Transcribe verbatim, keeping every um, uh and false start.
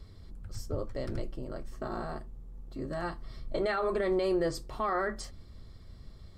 slip it, making it like that. Do that. And now we're going to name this part.